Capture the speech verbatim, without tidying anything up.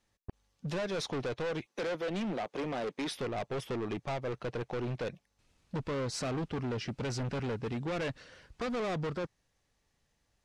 Dragi ascultători, revenim la prima epistolă a apostolului Pavel către Corinteni. După saluturile și prezentările de rigoare, Pavel a abordat